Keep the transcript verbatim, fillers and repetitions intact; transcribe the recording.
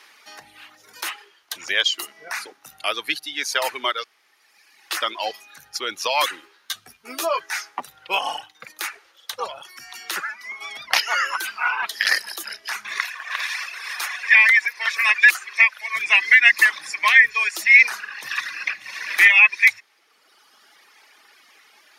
Sehr schön. Ja. So. Also wichtig ist ja auch immer, das dann auch zu entsorgen. Oh. Oh. Ja, hier sind wir schon am letzten Tag von unserem Männercamp zwei in Leußin. Wir haben richtig